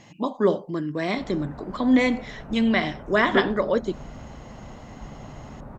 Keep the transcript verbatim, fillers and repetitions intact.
bóc lột mình quá thì mình cũng không nên, nhưng mà quá rảnh Đúng. rỗi thì